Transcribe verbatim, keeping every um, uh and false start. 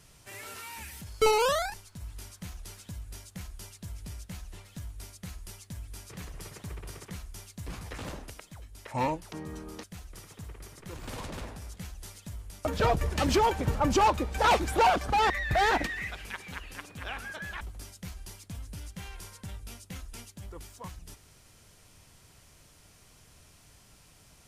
Huh? I'm joking! I'm joking! I'm joking! Stop! Stop! Stop! The fuck?